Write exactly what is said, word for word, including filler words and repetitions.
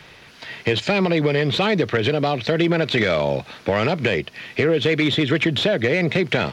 His family went inside the prison about thirty minutes ago. For an update, here is A B C's Richard Sergey in Cape Town.